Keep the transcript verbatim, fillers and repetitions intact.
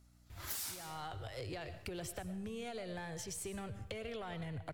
Ja, ja kyllä sitä mielellään, siis siinä on erilainen